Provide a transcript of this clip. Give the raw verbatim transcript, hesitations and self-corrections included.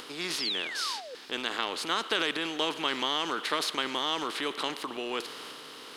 uneasiness in the house. Not that I didn't love my mom or trust my mom or feel comfortable with